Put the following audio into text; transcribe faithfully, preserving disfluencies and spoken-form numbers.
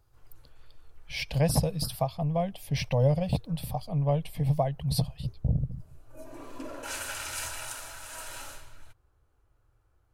Stresser ist Fachanwalt für Steuerrecht und Fachanwalt für Verwaltungsrecht.